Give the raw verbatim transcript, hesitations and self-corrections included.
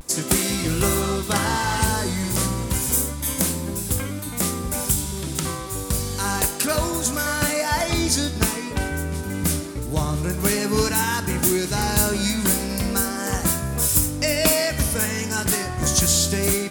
to be loved by you. I close my eyes at night, wondering where would I be without you in mind. Everything I did was just stay